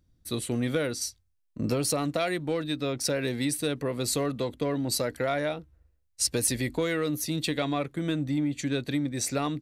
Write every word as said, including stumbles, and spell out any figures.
Sos Univers, ndërsa antari i bordit të kësaj reviste, profesor doktor Musa Kraja, specifikoi rëndësinë që ka marrë ky mendim i qytetërimit islam